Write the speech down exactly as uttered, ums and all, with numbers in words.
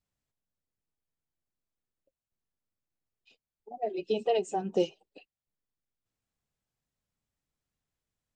Órale, qué interesante.